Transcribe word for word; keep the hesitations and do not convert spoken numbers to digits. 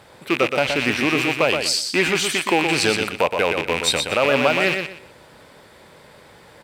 da taxa de juros no país e justificou dizendo que o papel do Banco Central é manejar